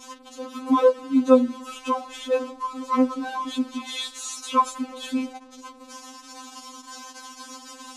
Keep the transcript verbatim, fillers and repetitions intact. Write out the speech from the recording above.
Ładni do nich wszczą się, zamknęły się dziś z trzaskiem drzwi.